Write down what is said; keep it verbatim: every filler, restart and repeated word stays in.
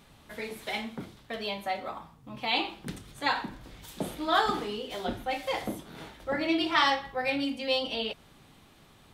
free spin for the inside roll, okay? So slowly, it looks like this. We're gonna be have we're gonna be doing a